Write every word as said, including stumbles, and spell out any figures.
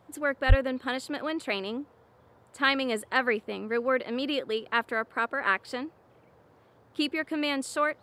work better than punishment when training. Timing is everything. Reward immediately after a proper action. Keep your commands short